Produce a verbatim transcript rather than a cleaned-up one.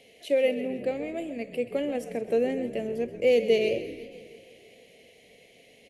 Chévere, nunca me imaginé que con las cartas de Nintendo se- eh, de